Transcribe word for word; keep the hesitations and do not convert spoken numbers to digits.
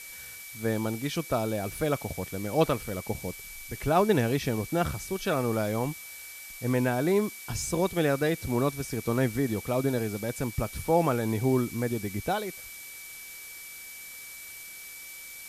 ומנגיש אותה לאלפי לקוחות, למאות אלפי לקוחות. בקלאודינרי, שהם נותני החסות שלנו להיום, הם מנהלים עשרות מיליארדי תמונות וסרטוני וידאו. קלאודינרי זה בעצם פלטפורמה לניהול מדיה דיגיטלית.